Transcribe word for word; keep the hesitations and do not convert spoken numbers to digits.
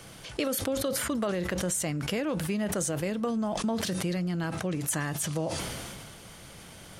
И во спортот фудбалерката Сем Кер обвинета за вербално малтретирање на полицаец во